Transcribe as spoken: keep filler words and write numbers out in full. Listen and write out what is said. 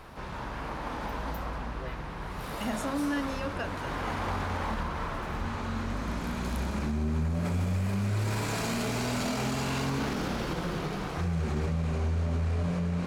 いや、そんなに良かったね。